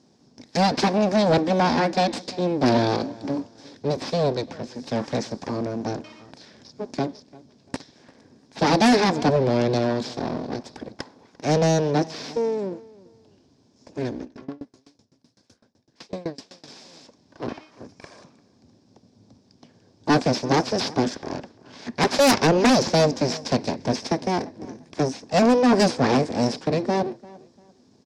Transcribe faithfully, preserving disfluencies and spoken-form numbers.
Uh, technically, would be my Archives team, but uh, Miss Hill will be perfect your first opponent, but okay. So I don't have double Moreno, so that's pretty cool. And then let's see. Wait a minute. Okay, so that's a special card. Actually, I might save this ticket, this ticket, because even though his life is pretty good,